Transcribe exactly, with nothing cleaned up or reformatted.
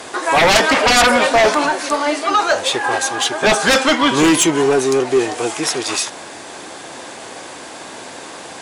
Давайте пару вообще классно, вообще классно. На ютубе Владимир Берин, подписывайтесь.